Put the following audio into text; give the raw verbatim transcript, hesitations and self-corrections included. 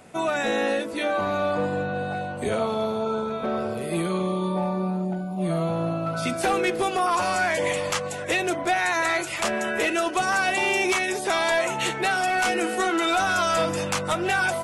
with you, you, you, you. She told me put my heart in the bag, and nobody gets hurt. Now I'm running from your love, I'm not